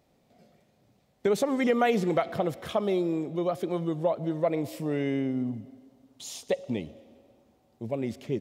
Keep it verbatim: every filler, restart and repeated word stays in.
There was something really amazing about kind of coming, I think when we were running through Stepney with one of these kids.